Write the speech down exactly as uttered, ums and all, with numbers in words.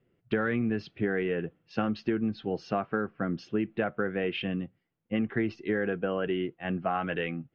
During this period, some students will suffer from sleep deprivation, increased irritability, and vomiting.